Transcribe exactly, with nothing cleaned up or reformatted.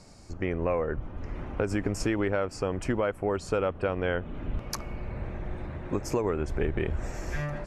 is being lowered. As you can see, we have some two by fours set up down there. Let's lower this baby.